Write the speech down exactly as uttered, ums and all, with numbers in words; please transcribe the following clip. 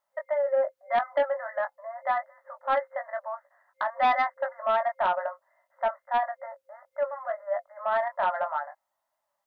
കൊൽക്കത്തയിലെ ഡംഡമിലുള്ള നേതാജി സുഭാഷ് ചന്ദ്രബോസ് അന്താരാഷ്ട്ര വിമാനത്താവളം സംസ്ഥാനത്തെ ഏറ്റവും വലിയ വിമാനത്താവളമാണ്.